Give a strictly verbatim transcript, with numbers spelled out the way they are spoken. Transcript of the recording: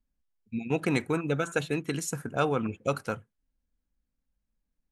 ممكن يكون ده بس عشان انت لسه في الاول مش اكتر.